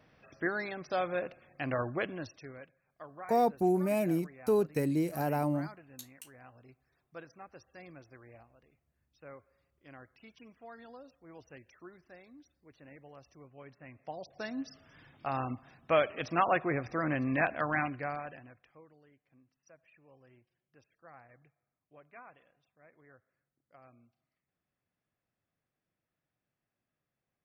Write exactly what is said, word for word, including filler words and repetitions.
experience of it and our witness to it arises from that reality, grounded in the reality, but it's not the same as the reality. So in our teaching formulas, we will say true things, which enable us to avoid saying false things. Um, but it's not like we have thrown a net around God and have totally conceptually described what God is, right? We are um,